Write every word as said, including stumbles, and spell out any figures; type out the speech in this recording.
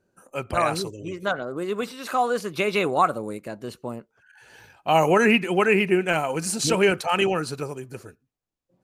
A pass no, of the week. No, no. We, we should just call this a J J Watt of the week at this point. All right. What did he do? What did he do now? Is this a Shohei Ohtani one or is it something different?